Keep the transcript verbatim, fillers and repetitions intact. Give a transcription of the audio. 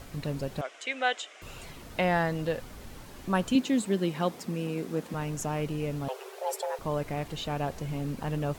Sometimes I talk too much. And my teachers really helped me with my anxiety, and like Mister McCulloch, I have to shout out to him. I don't know if